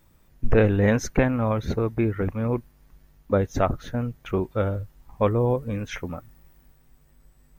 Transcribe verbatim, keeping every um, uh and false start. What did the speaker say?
The lens can also be removed by suction through a hollow instrument.